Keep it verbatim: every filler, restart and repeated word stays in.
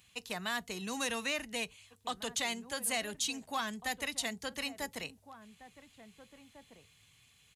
chiamate il numero verde ottocento zero cinquanta trecentotrentatré.